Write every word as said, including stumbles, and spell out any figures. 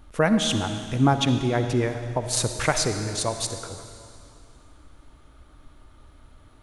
Frenchman imagined the idea of suppressing this obstacle.